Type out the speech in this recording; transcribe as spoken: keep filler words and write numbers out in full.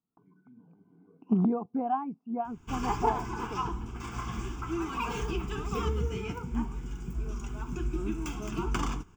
Gli operai si alzano presto.